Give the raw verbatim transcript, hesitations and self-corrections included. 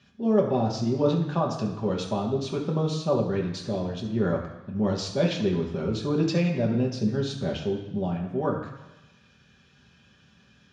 Laura Bassi was in constant correspondence with the most celebrated scholars of Europe, and more especially with those who had attained eminence in her special line of work.